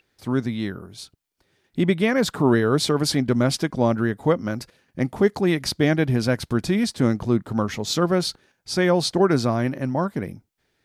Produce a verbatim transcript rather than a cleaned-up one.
through the years. He began his career servicing domestic laundry equipment and quickly expanded his expertise to include commercial service, sales, store design, and marketing.